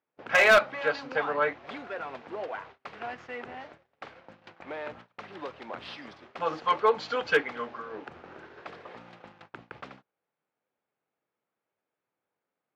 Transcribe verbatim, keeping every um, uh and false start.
Pay up, Justin Timberlake. You bet on a blowout. Did I say that? Man, you lucky my shoes did. Motherfucker, I'm still taking your girl.